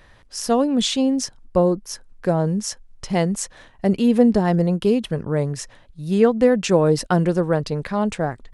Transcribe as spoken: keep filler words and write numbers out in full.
Sewing machines, boats, guns, tents, and even diamond engagement rings yield their joys under the renting contract.